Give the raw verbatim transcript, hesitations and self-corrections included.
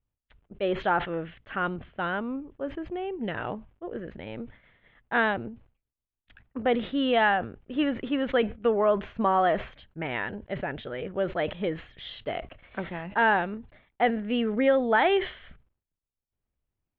based off of Tom Thumb was his name? No. What was his name? Um, but he um he was he was like the world's smallest man, essentially, was like his shtick. Okay. Um, and the real life